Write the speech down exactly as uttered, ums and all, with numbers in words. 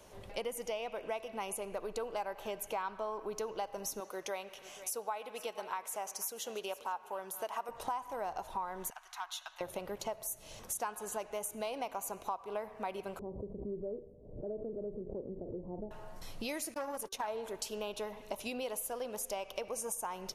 It is a day about recognising that we don't let our kids gamble, we don't let them smoke or drink, so why do we give them access to social media platforms that have a plethora of harms at the touch of their fingertips? Stances like this may make us unpopular, might even cost us a few votes, but I think it is important that we have it. Years ago, as a child or teenager, if you made a silly mistake, it was assigned